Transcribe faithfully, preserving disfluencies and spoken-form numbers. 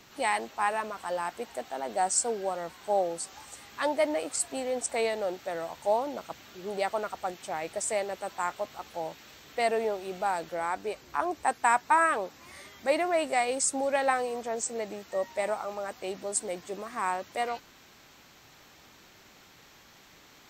yan para makalapit ka talaga sa waterfalls. Ang ganda experience kayo nun, pero ako, naka, hindi ako nakapag-try kasi natatakot ako. Pero yung iba, grabe, ang tatapang. By the way guys, mura lang ang entrance nila dito, pero ang mga tables medyo mahal. Pero